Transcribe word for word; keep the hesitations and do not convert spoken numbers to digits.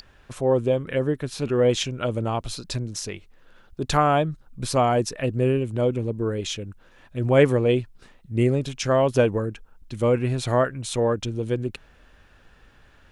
before them every consideration of an opposite tendency. The time, besides, admitted of no deliberation, and Waverley, kneeling to Charles Edward, devoted his heart and sword to the vindication